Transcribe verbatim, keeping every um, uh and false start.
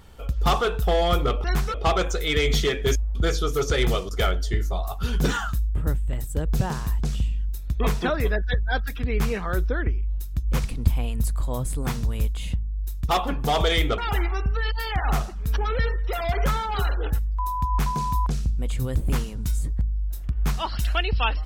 puppet porn, the puppets eating shit. This this was the scene what was going too far. Professor Badge. I'll tell you, that's a, that's a Canadian hard thirty. It contains coarse language. Puppet vomiting the... Not even there! What is going on? Mature themes. Oh, twenty-five